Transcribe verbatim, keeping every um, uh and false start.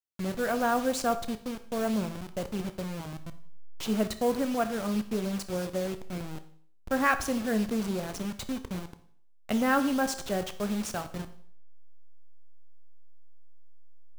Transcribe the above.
never allow herself to think for a moment that he had been wrong. She had told him what her own feelings were very plainly, perhaps in her enthusiasm too plainly, and now he must judge for himself.